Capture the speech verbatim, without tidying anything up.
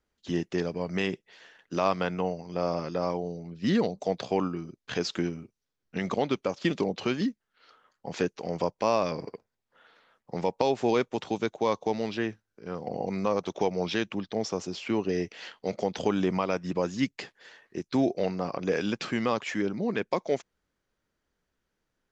qui étaient là-bas. Mais là, maintenant, là, là où on vit, on contrôle euh, presque une grande partie de notre vie. En fait, on va pas, euh, on va pas aux forêts pour trouver quoi, quoi manger. Euh, On a de quoi manger tout le temps, ça c'est sûr, et on contrôle les maladies basiques et tout. On a, l'être humain actuellement n'est pas